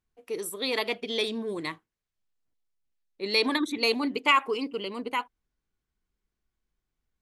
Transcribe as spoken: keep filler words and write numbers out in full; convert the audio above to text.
صغيرة قد الليمونة. الليمونة مش الليمون بتاعكم انتوا، الليمون بتاعكم